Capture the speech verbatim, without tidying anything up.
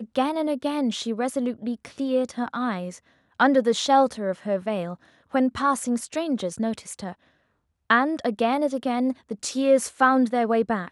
Again and again she resolutely cleared her eyes, under the shelter of her veil, when passing strangers noticed her, and again and again the tears found their way back,